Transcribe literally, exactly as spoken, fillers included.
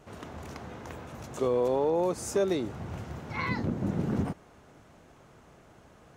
Go silly.